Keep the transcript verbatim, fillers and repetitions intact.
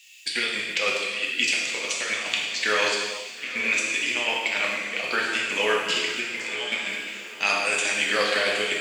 really does be tough for us right now. These girls in the city, you know, kind of upper lower peak, um, by the time you girls graduate.